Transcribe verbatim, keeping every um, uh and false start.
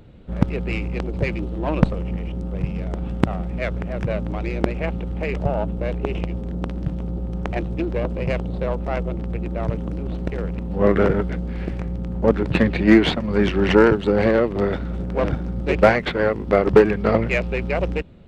At the, in the Savings and Loan Associations, they uh, uh, have, have that money, and they have to pay off that issue. And to do that, they have to sell five hundred billion dollars in new securities. Well, uh, what can't you use some of these reserves they have? Uh, well, they, the banks have about a billion dollars. Yes, they've got a billion.